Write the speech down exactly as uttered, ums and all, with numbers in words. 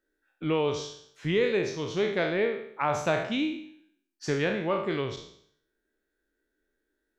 Los fieles, Josué y Caleb, hasta aquí se veían igual que los